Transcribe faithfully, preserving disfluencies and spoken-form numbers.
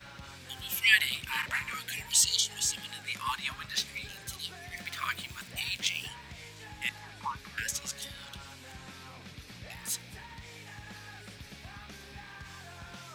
On Friday, I bring you a conversation with someone in the audio industry, and today we're going to be talking with A J, and our podcast is called